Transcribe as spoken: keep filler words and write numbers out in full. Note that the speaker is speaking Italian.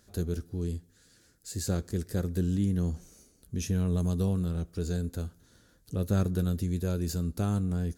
per cui si sa che il cardellino vicino alla Madonna rappresenta la tarda natività di Sant'Anna e